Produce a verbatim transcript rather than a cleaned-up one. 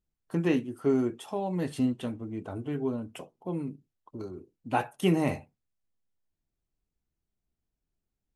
근데 이게 그 처음에 진입 장벽이 남들보다는 조금 그 낮긴 해.